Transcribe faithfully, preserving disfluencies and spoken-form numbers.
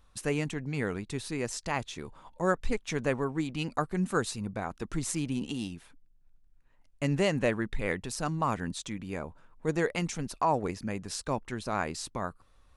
They entered merely to see a statue or a picture they were reading or conversing about the preceding eve. And then they repaired to some modern studio, where their entrance always made the sculptor's eyes sparkle.